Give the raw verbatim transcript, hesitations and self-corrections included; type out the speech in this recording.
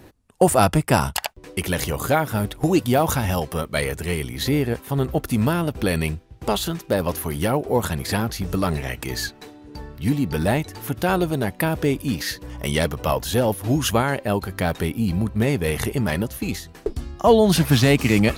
of A P K. Ik leg jou graag uit hoe ik jou ga helpen bij het realiseren van een optimale planning, passend bij wat voor jouw organisatie belangrijk is. Jullie beleid vertalen we naar K P I's en jij bepaalt zelf hoe zwaar elke K P I moet meewegen in mijn advies. Al onze verzekeringen